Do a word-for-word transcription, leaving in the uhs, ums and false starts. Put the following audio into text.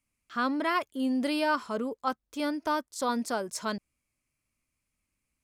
हाम्रा इन्द्रियहरू अत्यन्त चञ्चल छन्।